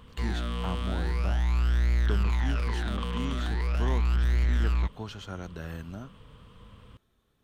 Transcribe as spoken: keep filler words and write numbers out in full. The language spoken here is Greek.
της Αμόεβα, τον οποίο χρησιμοποίησε πρώτος το χίλια οκτακόσια σαράντα ένα